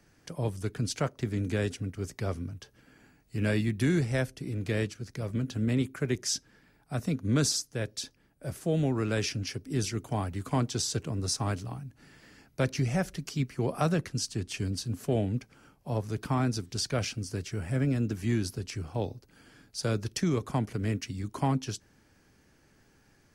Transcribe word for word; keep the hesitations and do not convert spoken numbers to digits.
of the constructive engagement with government. You know, you do have to engage with government, and many critics, I think, miss that a formal relationship is required. You can't just sit on the sideline. But you have to keep your other constituents informed of the kinds of discussions that you're having and the views that you hold. So the two are complementary. You can't just